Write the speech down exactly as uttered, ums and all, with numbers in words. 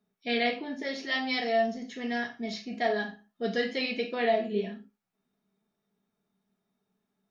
Eraikuntza islamiar garrantzitsuena meskita da, otoitz egiteko erabilia.